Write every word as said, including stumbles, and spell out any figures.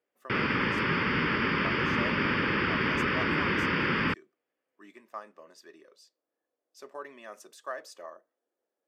from our videos. Find the show on many podcast platforms and YouTube, where you can find bonus videos. Supporting me on Subscribestar